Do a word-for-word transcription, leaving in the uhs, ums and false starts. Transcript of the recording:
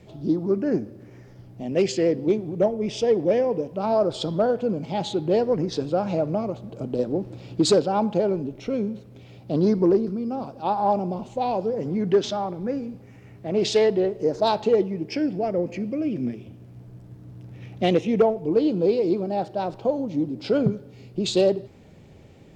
ye will do. And they said, we, don't we say, well, that thou art a Samaritan and hast a devil? He says, I have not a, a devil. He says, I'm telling the truth, and you believe me not. I honor my Father, and you dishonor me. And he said, if I tell you the truth, why don't you believe me? And if you don't believe me, even after I've told you the truth, he said,